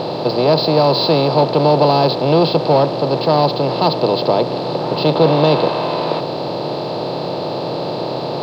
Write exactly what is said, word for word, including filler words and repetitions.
As the S C L C hoped to mobilize new support for the Charleston hospital strike, but she couldn't make it.